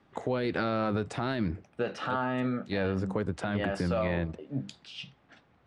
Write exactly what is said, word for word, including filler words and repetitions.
quite uh, the time. The time. Yeah, it was quite the time-consuming yeah, so, end.